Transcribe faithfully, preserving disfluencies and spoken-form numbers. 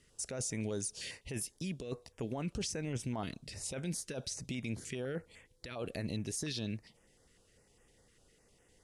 discussing was his ebook, The One Percenter's Mind, Seven Steps to Beating Fear, Doubt, and Indecision.